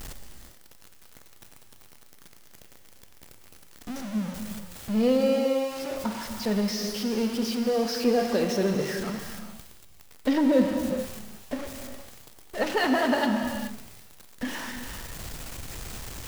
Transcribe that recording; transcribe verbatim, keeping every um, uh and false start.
えー、あ、じゃあ歴史、歴史も好きだったりするんですか？